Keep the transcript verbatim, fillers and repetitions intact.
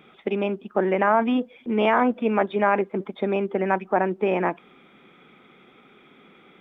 esperimenti con le navi, neanche immaginare semplicemente le navi quarantena.